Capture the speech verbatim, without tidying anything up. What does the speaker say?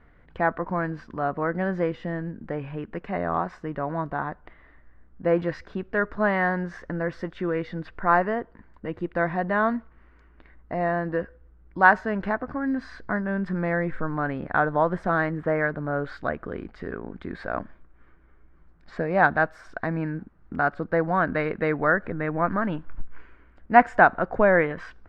Capricorns love organization. They hate the chaos. They don't want that. They just keep their plans and their situations private. They keep their head down. And last thing, Capricorns are known to marry for money. Out of all the signs, they are the most likely to do so. So yeah, that's, I mean, that's what they want. They they work and they want money. Next up, Aquarius.